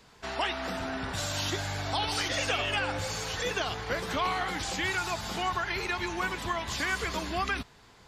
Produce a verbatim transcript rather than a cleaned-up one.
Wait! She Holy Shida! Shida! Hikaru Shida, the former A E W Women's World Champion, the woman